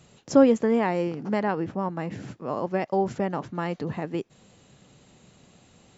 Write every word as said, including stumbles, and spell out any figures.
So yesterday I met up with one of my f~ a very old friend of mine to have it